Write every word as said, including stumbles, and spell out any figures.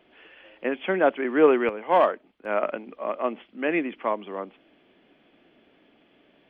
And it turned out to be really, really hard. Uh, and uh, on many of these problems are on.